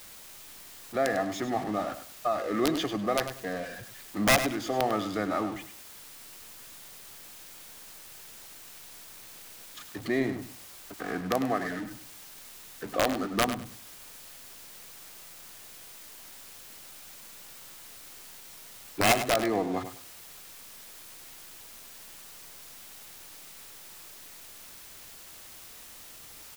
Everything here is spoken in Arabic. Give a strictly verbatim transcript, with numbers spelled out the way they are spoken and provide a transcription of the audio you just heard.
لا يا عم شيف محمود، آه، الونش خد بالك، آه، من بعد الاصابه مش زي الاول. اتنين. اتدمر يعني. اتأم اتدمر. زعلت عليه والله.